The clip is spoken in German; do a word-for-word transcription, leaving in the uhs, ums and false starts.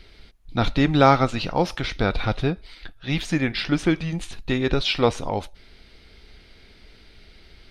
Nachdem Lara sich ausgesperrt hatte, rief sie den Schlüsseldienst, der ihr das Schloss auf